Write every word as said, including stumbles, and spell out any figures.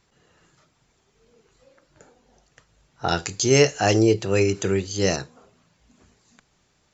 а где они твои друзья